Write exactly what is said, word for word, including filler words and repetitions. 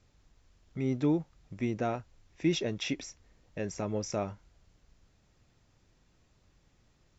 Medu Vada Fish and Chips and Samosa